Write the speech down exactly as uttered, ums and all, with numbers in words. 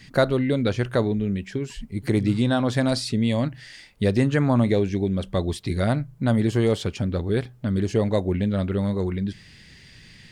κάτω λίγο τα σέρκα από τους μητσούς, η κριτική είναι ως ένα σημείο, γιατί δεν είναι μόνο για τους δικούς μας που ακουστήκαν, να μιλήσω για ο Σατσάν του ΑΠΟΕΛ, να μιλήσω για τον Κακουλίν, τον Αντρέο Κακουλίν.